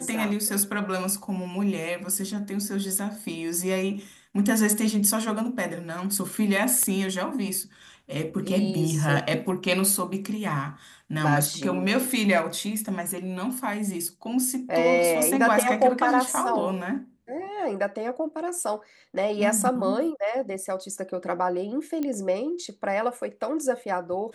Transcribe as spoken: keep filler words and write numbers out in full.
tem ali os Exato. seus problemas como mulher, você já tem os seus desafios. E aí, muitas vezes tem gente só jogando pedra. Não, seu filho é assim, eu já ouvi isso. É porque é birra, Isso, é porque não soube criar. Não, mas porque o meu imagina. filho é autista, mas ele não faz isso. Como se todos É, fossem ainda iguais, tem que é a aquilo que a gente falou, comparação. né? É, ainda tem a comparação, né? E essa Uhum. mãe, né, desse autista que eu trabalhei, infelizmente, para ela foi tão desafiador